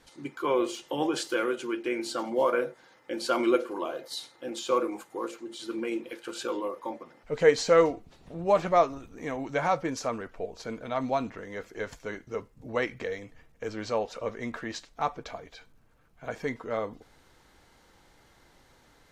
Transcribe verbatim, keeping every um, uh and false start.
because all the steroids retain some water and some electrolytes, and sodium, of course, which is the main extracellular component. Okay, so what about, you know, there have been some reports, and, and I'm wondering if, if the, the weight gain is a result of increased appetite. I think... Uh,